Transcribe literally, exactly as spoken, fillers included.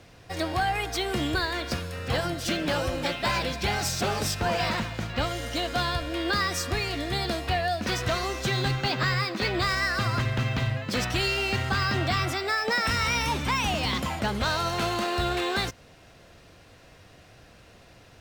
Don't worry too much, don't you know that that is just so square? Don't give up, my sweet little girl, just don't you look behind you now. Just keep on dancing all night, hey, come on.